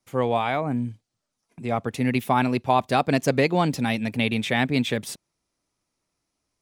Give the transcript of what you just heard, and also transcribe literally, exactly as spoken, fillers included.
for a while, and the opportunity finally popped up, and it's a big one tonight in the Canadian Championships.